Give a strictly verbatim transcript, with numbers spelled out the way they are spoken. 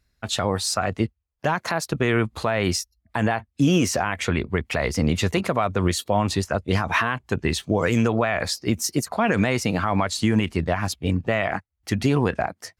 much our society. That has to be replaced. And that is actually replacing. If you think about the responses that we have had to this war in the West, it's it's quite amazing how much unity there has been there to deal with that.